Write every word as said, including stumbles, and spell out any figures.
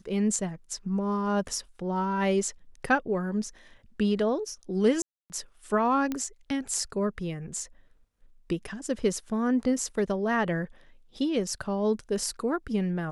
insects, moths, flies, cutworms, beetles, lizards, frogs, and scorpions. Because of his fondness for the latter, he is called the scorpion mouse.